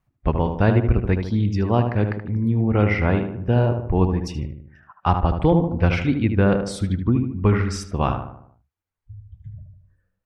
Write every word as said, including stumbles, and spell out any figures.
Поболтали про такие дела, как неурожай да подати, а потом дошли и до судьбы божества.